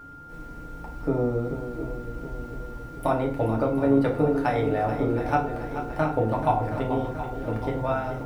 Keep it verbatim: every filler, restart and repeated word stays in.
คือตอนนี้ผมก็ไม่รู้จะพึ่งใครอีกแล้วคือถ้าถ้าผมต้องออกจากที่นี่ผมคิดว่า